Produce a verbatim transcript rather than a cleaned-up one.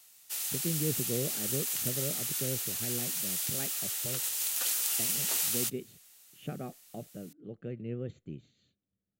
fifteen years ago, I wrote several articles to highlight the plight of polytechnic graduates shut out of the local universities.